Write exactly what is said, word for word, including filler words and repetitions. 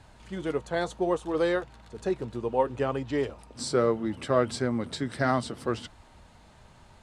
Fugitive task force were there to take him to the Martin County Jail. So we charged him with two counts of first